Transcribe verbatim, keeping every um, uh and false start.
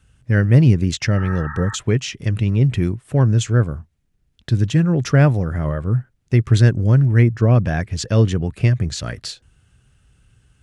There are many of these charming little brooks which, emptying into, form this river. To the general traveler, however, they present one great drawback as eligible camping sites.